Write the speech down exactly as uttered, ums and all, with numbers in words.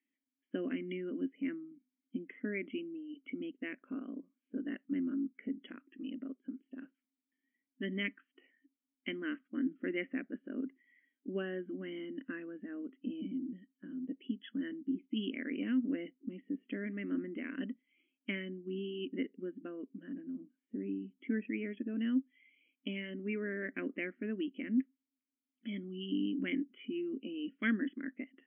So I knew it was him encouraging me to make that call so that my mom could talk to me about some stuff. The next and last one for this episode was when I was out in um, the Peachland, B C area with my sister and my mom and dad. And we, it was about, I don't know, three, two or three years ago now. And we were out there for the weekend. And we went to a farmer's market.